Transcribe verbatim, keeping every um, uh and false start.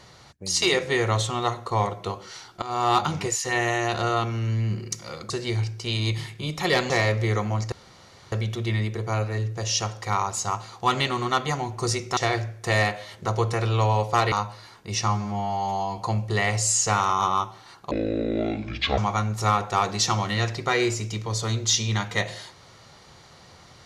Sì, è Quindi, vero, sono d'accordo. Uh, anche mm, se, um, eh, cosa dirti, in Italia non è vero molte abitudini di preparare il pesce a casa, o almeno non abbiamo così tante ricette da poterlo fare, diciamo, complessa o diciamo avanzata, diciamo, negli altri paesi, tipo so in Cina, che